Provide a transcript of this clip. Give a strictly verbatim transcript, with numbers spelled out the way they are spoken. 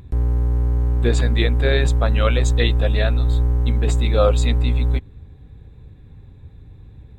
Descendiente de españoles e italianos, investigador científico y